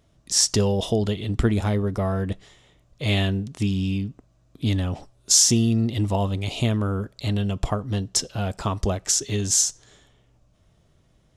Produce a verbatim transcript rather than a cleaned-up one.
still hold it in pretty high regard. And the, you know, scene involving a hammer in an apartment uh, complex is